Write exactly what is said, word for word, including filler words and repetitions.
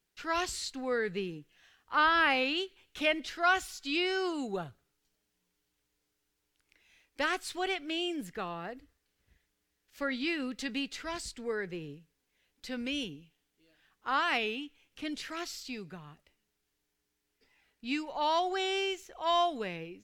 trustworthy. I can trust you. That's what it means, God, for you to be trustworthy to me. Yeah. I can trust you, God. You always, always